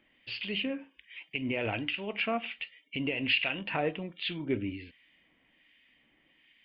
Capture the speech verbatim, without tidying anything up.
Östliche in der Landwirtschaft, in der Instandhaltung zugewiesen.